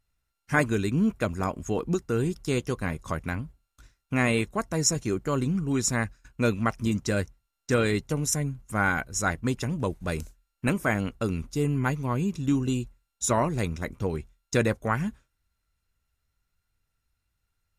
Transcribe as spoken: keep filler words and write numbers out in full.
Hai người lính cầm lọng vội bước tới che cho Ngài khỏi nắng. Ngài quát tay ra hiệu cho lính lui ra, ngẩng mặt nhìn trời. Trời trong xanh và dải mây trắng bầu bềnh, nắng vàng ẩn trên mái ngói lưu ly, gió lành lạnh thổi, trời đẹp quá.